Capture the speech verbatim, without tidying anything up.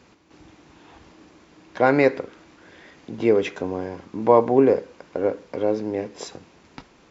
Кометов, девочка моя, бабуля размяться.